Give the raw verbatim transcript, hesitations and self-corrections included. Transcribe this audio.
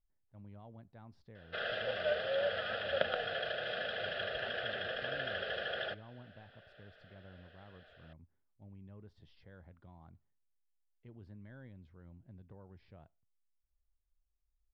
Then we all went downstairs. We all went back upstairs together in the Roberts room when we noticed his chair had gone. It was in Marion's room, and the door was shut.